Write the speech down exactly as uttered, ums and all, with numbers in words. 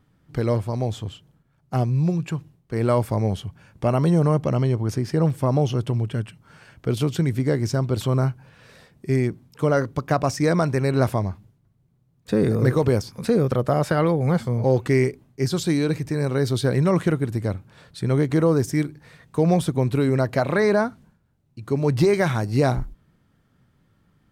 pelados famosos, a muchos pelados famosos. Panameños no es panameños porque se hicieron famosos estos muchachos, pero eso significa que sean personas eh, con la capacidad de mantener la fama. Sí, ¿Me o, copias? Sí, o tratar de hacer algo con eso. O que esos seguidores que tienen redes sociales, y no los quiero criticar, sino que quiero decir cómo se construye una carrera y cómo llegas allá